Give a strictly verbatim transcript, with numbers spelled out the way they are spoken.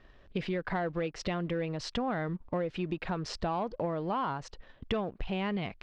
If your car breaks down during a storm, or if you become stalled or lost, don't panic.